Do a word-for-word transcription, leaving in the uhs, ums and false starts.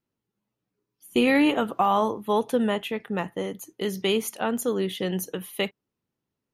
Theory of all voltammetric methods is based on solutions of fixed voltameters.